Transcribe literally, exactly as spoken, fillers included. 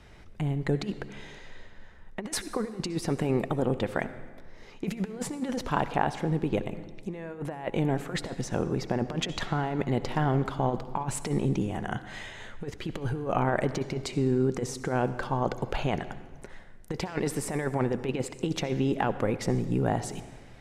and go deep. And this week we're going to do something a little different. If you've been listening to this podcast from the beginning, you know that in our first episode, we spent a bunch of time in a town called Austin, Indiana, with people who are addicted to this drug called Opana. The town is the center of one of the biggest H I V outbreaks in the U S